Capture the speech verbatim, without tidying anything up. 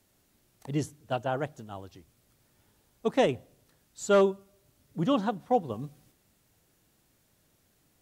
It is the direct analogy. Okay, so we don't have a problem